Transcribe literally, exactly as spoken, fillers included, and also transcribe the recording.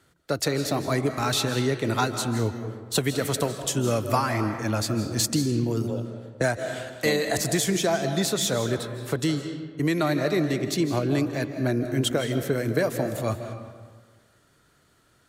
der tales om, og ikke bare sharia generelt, som jo, så vidt jeg forstår, betyder vejen, eller sådan stien mod. Ja, øh, altså det synes jeg er lige så sørgeligt, fordi i mine øjne er det en legitim holdning, at man ønsker at indføre enhver form for